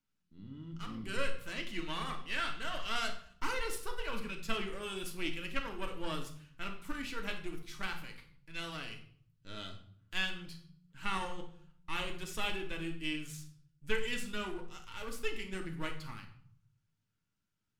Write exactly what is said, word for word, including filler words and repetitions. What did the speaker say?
Mm, I'm good. Thank you, Mom. Yeah, no, uh, I had something I was going to tell you earlier this week, and I can't remember what it was, and I'm pretty sure it had to do with traffic in L A. Uh. And how I decided that it is, there is no, I was thinking there would be right time.